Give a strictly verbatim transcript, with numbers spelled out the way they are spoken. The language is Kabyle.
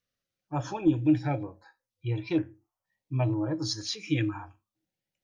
Ɣef win yewwin taḍuṭ, yerkeb, ma d wayeḍ sdat-s i t-yenɣa.